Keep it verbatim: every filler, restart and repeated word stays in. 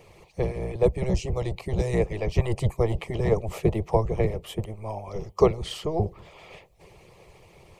Euh, la biologie moléculaire et la génétique moléculaire ont fait des progrès absolument euh, colossaux.